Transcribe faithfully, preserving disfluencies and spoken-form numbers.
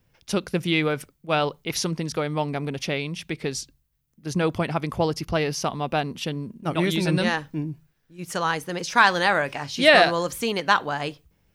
took the view of, well, if something's going wrong, I'm going to change, because there's no point having quality players sat on my bench and not, not using them. them. Yeah. Mm. Utilise them. It's trial and error, I guess. You've yeah. gone, well, I've seen it that way.